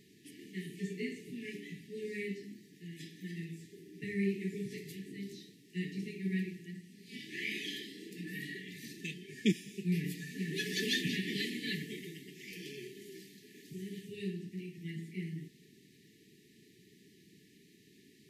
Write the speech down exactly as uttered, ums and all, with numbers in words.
as it is quite a florid, uh, kind of very erotic message. Uh, do you think you're ready for this? Blood boils beneath my skin.